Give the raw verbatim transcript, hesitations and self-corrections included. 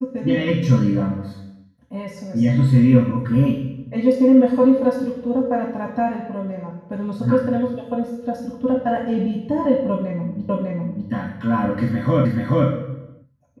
ya hecho, digamos. Eso Y es. ya sucedió, ok. Ellos tienen mejor infraestructura para tratar el problema, pero nosotros Ajá. tenemos mejor infraestructura para evitar el problema, problema. Evitar, claro, que es mejor, es mejor.